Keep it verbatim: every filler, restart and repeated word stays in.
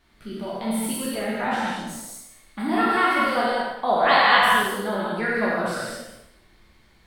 people and see what their impression is. And they don't have to be like, oh, I absolutely know your coworkers.